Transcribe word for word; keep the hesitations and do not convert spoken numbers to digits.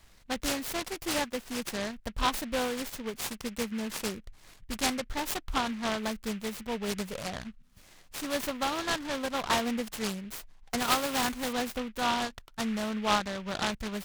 But the uncertainty of the future, the possibilities to which she could give no shape, began to press upon her like the invisible weight of the air. She was alone on her little island of dreams, and all around her was the dark, unknown water where Arthur was